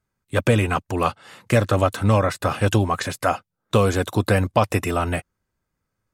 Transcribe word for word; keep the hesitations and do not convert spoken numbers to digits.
ja pelinappula kertovat Noorasta ja Tuumaksesta, toiset kuten pattitilanne.